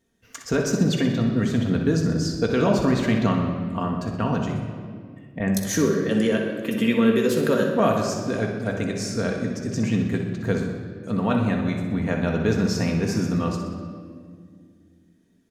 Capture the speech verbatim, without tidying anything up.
So that's the constraint on the restraint on the business, but there's also a restraint on, on technology. And sure. And the uh, do you want to do this one? Go ahead. Well, just I, I think it's, uh, it's it's interesting because on the one hand we we have now the business saying this is the most